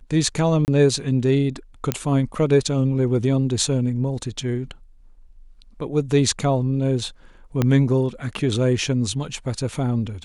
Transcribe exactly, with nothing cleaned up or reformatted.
These calumnies, indeed, could find credit only with the undiscerning multitude. But with these calumnies were mingled accusations much better founded.